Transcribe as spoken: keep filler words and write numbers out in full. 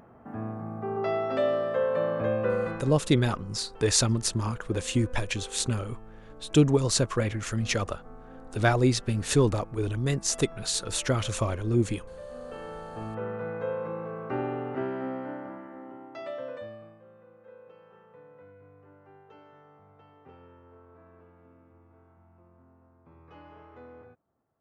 The lofty mountains, their summits marked with a few patches of snow, stood well separated from each other, the valleys being filled up with an immense thickness of stratified alluvium.